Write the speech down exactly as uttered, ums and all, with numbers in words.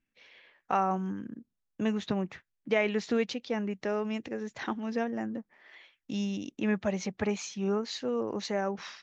Am, Me gustó mucho. Ya ahí lo estuve chequeando y todo mientras estábamos hablando y, y me parece precioso. O sea, uf,